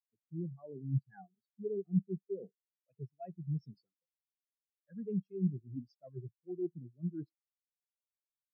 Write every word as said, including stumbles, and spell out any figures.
The cool Halloween town is feeling unfulfilled, like his life is missing something. Everything changes when he discovers a portal to the wondrous